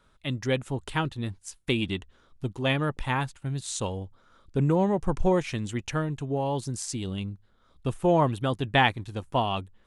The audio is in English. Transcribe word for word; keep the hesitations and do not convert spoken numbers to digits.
and dreadful countenance faded, the glamour passed from his soul, the normal proportions returned to walls and ceiling, the forms melted back into the fog,